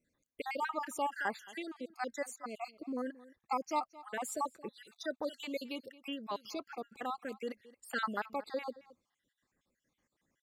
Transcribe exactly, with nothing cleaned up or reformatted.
तेरा वर्सां राष्ट्रीय लोकांचे स्मारक म्हूण ताचो आसक याचे पयलीं लेगीत ती वंश परंपरा खातीर सांबाळपाचो यत्न